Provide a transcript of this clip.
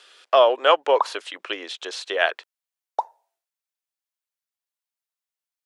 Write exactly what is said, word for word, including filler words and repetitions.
Oh, no books if you please just yet.